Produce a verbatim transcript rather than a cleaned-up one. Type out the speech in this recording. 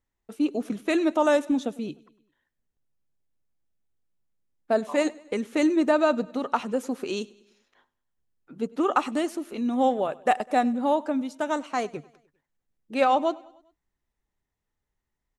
شفيق، وفي الفيلم طلع اسمه شفيق. فالفيلم الفيلم ده بقى بتدور احداثه في ايه؟ بتدور احداثه في ان هو ده كان هو كان بيشتغل حاجب، جه قبض